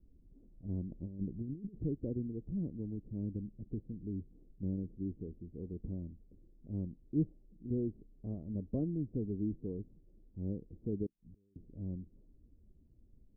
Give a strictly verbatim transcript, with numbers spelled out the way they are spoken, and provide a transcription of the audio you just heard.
Um, and we need to take that into account when we're trying to efficiently manage resources over time. Um, if there's uh, an abundance of the resource, right, so that there's um,